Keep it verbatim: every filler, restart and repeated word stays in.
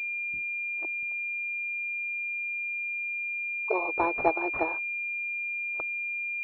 어, 맞아, 맞아.